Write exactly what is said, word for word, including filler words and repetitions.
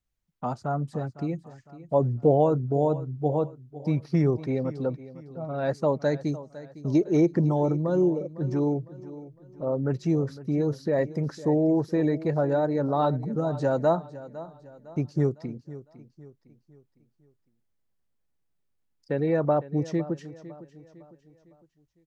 आसाम से आती है। और बहुत बहुत बहुत तीखी होती है, मतलब अ, ऐसा होता है कि ये एक नॉर्मल जो अ, मिर्ची होती है उससे आई थिंक सौ से लेके हजार या लाख गुना ज्यादा तीखी होती है। चलिए अब आप पूछिए कुछ।